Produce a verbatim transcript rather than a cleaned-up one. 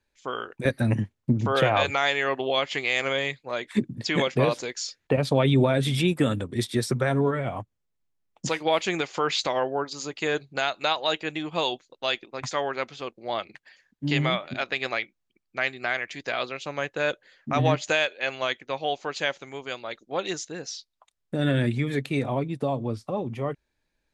for for a Child, nine year old watching anime. Like too much that's politics. that's why you watch G Gundam. It's just a battle royale. It's like watching the first Star Wars as a kid. Not not like A New Hope, like like Star Wars Episode One came out, Hmm I think in like ninety-nine or two thousand or something like that. I hmm watched that and like the whole first half of the movie, I'm like, what is this? No, no, no. You was a kid. All you thought was, oh, George.